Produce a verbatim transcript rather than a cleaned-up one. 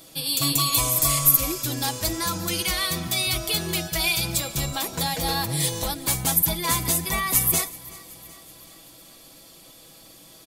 Siento una pena muy grande y aquí en mi pecho me matará cuando pase la desgracia.